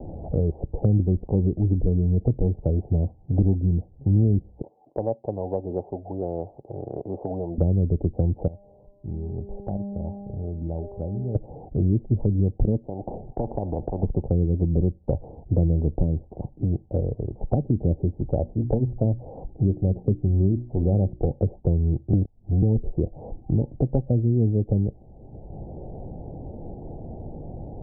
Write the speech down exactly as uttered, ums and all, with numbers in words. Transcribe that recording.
sprzęt wojskowy, uzbrojenie, to Polska jest na drugim miejscu. Ponadto na uwagę zasługuje, zasługują dane dotyczące wsparcia dla Ukrainy, jeśli chodzi o procent P K B, produktu krajowego brutto danego państwa. I w takiej klasyfikacji Polska jest na trzecim miejscu, zaraz po Estonii i Łotwie. No, to pokazuje, że ten